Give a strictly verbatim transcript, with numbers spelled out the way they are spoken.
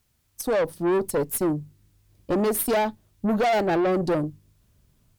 twelve ruo thirteen emesịa buga ya na London.